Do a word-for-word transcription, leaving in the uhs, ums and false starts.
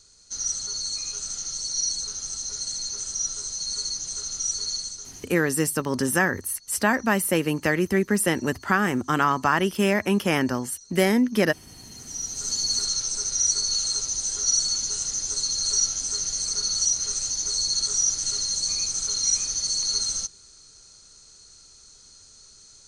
Irresistible desserts. Start by saving thirty-three percent with Prime on all body care and candles. Then get a...